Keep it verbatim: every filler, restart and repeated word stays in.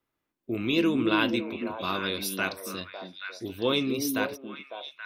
V miru mladi pokopavajo starce, v vojni starci.